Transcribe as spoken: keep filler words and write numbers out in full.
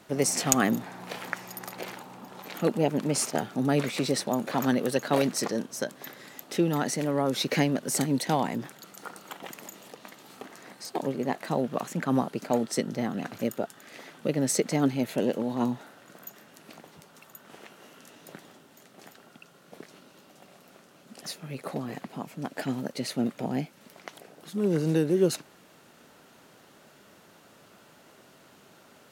for this time. Hope we haven't missed her, or maybe she just won't come and it was a coincidence that two nights in a row she came at the same time. It's not really that cold, but I think I might be cold sitting down out here, but we're going to sit down here for a little while. It's very quiet, apart from that car that just went by. Smooth, isn't it? It just